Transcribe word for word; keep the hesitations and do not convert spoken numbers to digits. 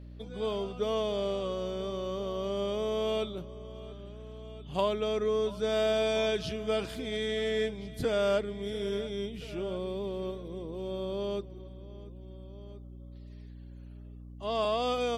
گودال حالا روزش وخیم تر می شد. آه